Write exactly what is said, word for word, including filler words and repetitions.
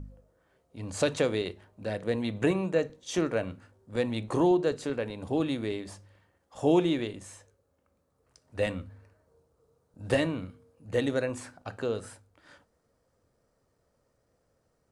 in such a way that when we bring the children, when we grow the children in holy ways, holy ways, then, then deliverance occurs.